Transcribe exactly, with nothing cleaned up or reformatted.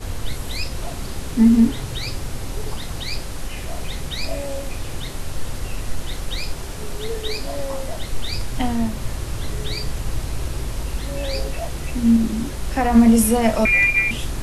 Hı hı. Evet. Hımm. Karamelize olmuş.